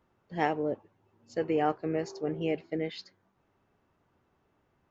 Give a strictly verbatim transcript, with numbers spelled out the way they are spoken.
"Tablet," said the alchemist when he had finished.